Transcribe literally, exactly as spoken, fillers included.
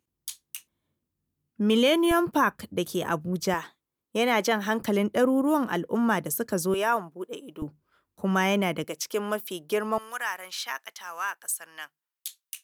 Millennium Park da ke Abuja yana jan hankalin ɗaruruwan al'umma da suka zo yawon buɗe ido, kuma yana daga cikin mafi girman wuraren shaƙatawa a ƙasar nan.